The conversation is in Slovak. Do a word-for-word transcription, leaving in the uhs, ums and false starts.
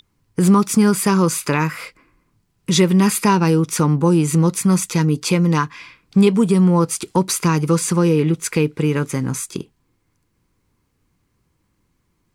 Zmocnil sa ho strach, že v nastávajúcom boji s mocnosťami temna nebude môcť obstáť vo svojej ľudskej prirodzenosti.